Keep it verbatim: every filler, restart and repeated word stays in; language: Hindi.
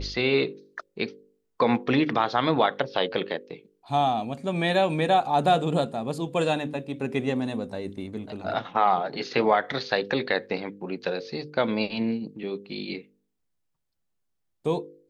इसे एक कंप्लीट भाषा में वाटर साइकिल कहते हैं। हाँ मतलब मेरा मेरा आधा अधूरा था, बस ऊपर जाने तक की प्रक्रिया मैंने बताई थी, बिल्कुल हाँ। हाँ, इसे वाटर साइकिल कहते हैं पूरी तरह से। इसका मेन जो कि ये तो